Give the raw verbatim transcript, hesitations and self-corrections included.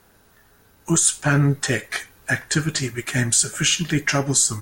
Uspantek activity became sufficiently troublesome